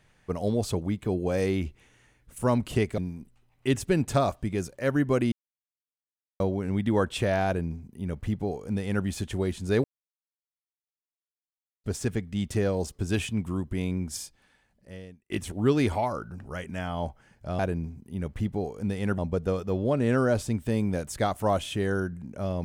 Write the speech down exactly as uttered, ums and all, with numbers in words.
But almost a week away from kickoff. It's been tough because everybody, you know, when we do our chat and, you know, people in the interview situations, they want specific details, position groupings, and it's really hard right now. Uh, and, you know, people in the interview. But the, the one interesting thing that Scott Frost shared um,